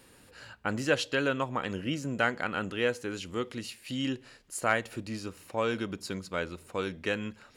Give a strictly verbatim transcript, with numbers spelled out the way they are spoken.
An dieser Stelle nochmal ein Riesendank an Andreas, der sich wirklich viel Zeit für diese Folge bzw. Folgen